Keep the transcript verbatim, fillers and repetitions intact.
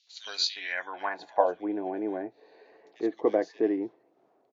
furthest he ever went, as far as we know anyway, is Quebec City.